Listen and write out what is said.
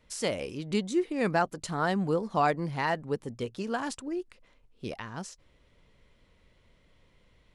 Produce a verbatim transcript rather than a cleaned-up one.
"Say, did you hear about the time Will Hardin had with the Dickie last week?" he asked.